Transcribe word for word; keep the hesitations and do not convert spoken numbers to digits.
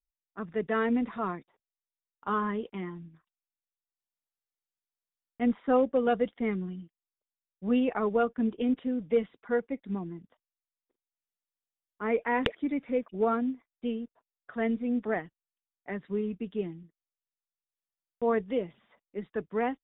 of the diamond heart, I am. And so, beloved family, we are welcomed into this perfect moment. I ask you to take one deep, cleansing breath as we begin. For this is the breath